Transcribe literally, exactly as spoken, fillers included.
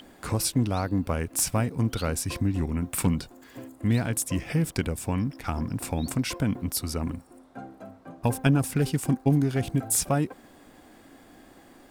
Kosten lagen bei zweiunddreißig Millionen Pfund. Mehr als die Hälfte davon kam in Form von Spenden zusammen. Auf einer Fläche von umgerechnet zwei